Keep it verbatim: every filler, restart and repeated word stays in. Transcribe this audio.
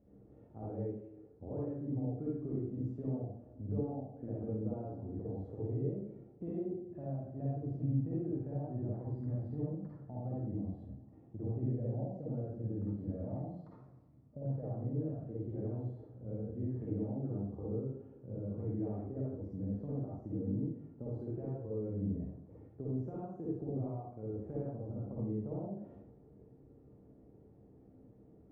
avec relativement peu de coefficients dans la bonne base, en l'occurrence Fourier, et euh, la possibilité de faire des approximations en bas de dimension. Et donc évidemment, si on a ces deux équivalences, on termine l'équivalence euh, du triangle entre euh, régularité, approximation et parcimonie dans ce cadre euh, linéaire. Donc ça, c'est ce qu'on va euh, faire dans un premier temps.